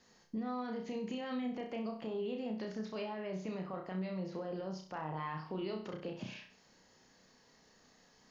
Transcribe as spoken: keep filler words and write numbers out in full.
No, definitivamente tengo que ir y entonces voy a ver si mejor cambio mis vuelos para julio porque